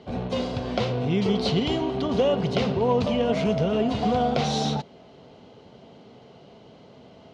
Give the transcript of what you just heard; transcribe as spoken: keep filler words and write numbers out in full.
И летим туда, где боги ожидают нас.